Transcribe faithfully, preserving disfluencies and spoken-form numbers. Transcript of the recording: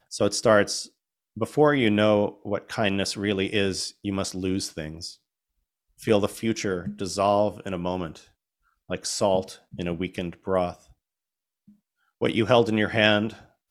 So it starts, before you know what kindness really is, you must lose things. Feel the future dissolve in a moment, like salt in a weakened broth. What you held in your hand,